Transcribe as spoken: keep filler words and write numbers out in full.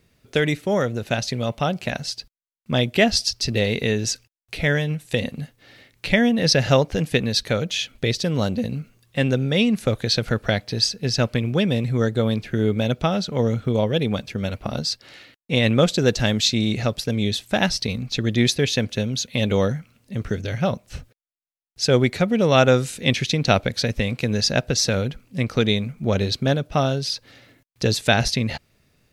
thirty-four of the Fasting Well podcast. My guest today is Karen Finn. Karen is a health and fitness coach based in London, and the main focus of her practice is helping women who are going through menopause or who already went through menopause. And most of the time, she helps them use fasting to reduce their symptoms and or improve their health. So we covered a lot of interesting topics, I think, in this episode, including what is menopause, does fasting